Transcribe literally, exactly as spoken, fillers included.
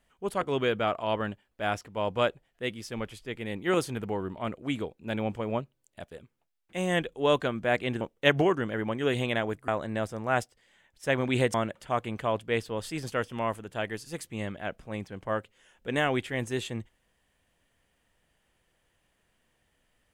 We'll talk a little bit about Auburn basketball, but thank you so much for sticking in. You're listening to The Boardroom on Weagle ninety-one point one F M. And welcome back into the Boardroom, everyone. You're really hanging out with Kyle and Nelson. Last segment, we had on talking college baseball. Season starts tomorrow for the Tigers at six p.m. at Plainsman Park. But now we transition